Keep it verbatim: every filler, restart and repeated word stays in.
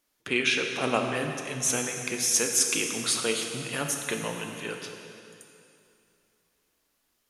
Europäische Parlament in seinen Gesetzgebungsrechten ernst genommen wird.